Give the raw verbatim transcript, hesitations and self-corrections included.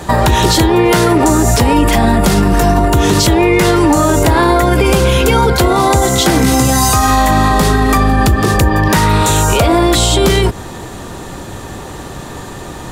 承认我对他的好，承认我到底有多重要。也许